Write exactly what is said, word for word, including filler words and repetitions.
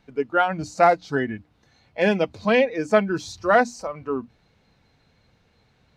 the ground is saturated. And then the plant is under stress, under